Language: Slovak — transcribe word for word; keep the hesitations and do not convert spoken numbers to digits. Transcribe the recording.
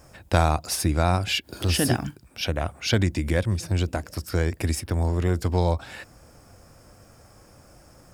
Tá sivá... Š, šedá. Šedá. Šedý tiger, myslím, že takto, kedy si tomu hovorili, to bolo